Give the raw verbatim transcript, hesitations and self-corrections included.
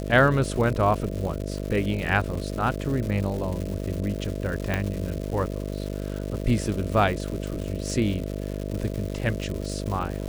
Aramis went off at once, begging Athos not to remain alone within reach of D'Artagnan and Porthos, a piece of advice which was received with a contemptuous smile.